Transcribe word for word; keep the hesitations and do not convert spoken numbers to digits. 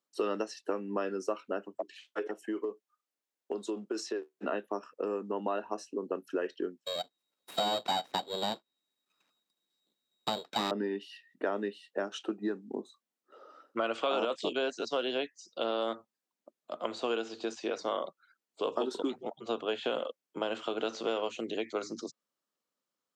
sondern dass ich dann meine Sachen einfach wirklich weiterführe und so ein bisschen einfach äh, normal hustle und dann vielleicht irgendwie gar nicht, gar nicht erst studieren muss. Meine Frage Aber, dazu wäre jetzt erstmal direkt, äh, I'm sorry, dass ich das hier erstmal so unterbreche. Meine Frage dazu wäre aber schon direkt, weil es interessant